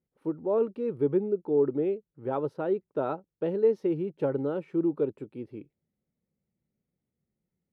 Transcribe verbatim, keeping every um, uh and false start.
Football के विभिन्न code में व्यावसायिकता पहले से ही चढ़ना शुरू कर चुकी थी।